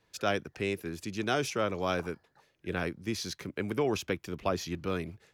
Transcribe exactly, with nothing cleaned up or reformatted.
stay at the Panthers, did you know straight away that, you know, this is, com- and with all respect to the places you'd been,